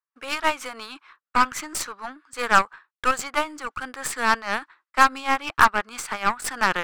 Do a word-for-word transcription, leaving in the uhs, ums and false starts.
बे रायजोनि बांसिन सुबुं जेराव द'जिदाइन जौखोन्दोसोआनो गामियारि आबादनि सायाव सोनारो।